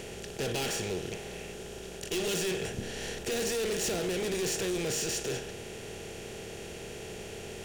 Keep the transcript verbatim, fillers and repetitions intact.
that boxing movie. It wasn't, goddamn it, time, man, I'm gonna get stay with my sister.